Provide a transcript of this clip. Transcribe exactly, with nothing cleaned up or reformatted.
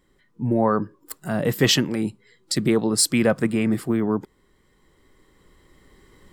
more uh, efficiently to be able to speed up the game if we were